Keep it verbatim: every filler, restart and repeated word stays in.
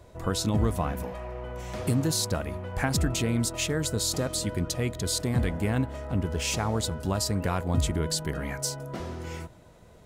Personal Revival. In this study, Pastor James shares the steps you can take to stand again under the showers of blessing God wants you to experience.